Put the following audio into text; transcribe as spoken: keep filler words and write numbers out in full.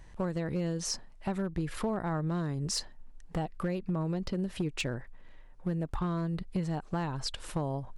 For there is, ever before our minds, that great moment in the future, when the pond is at last full.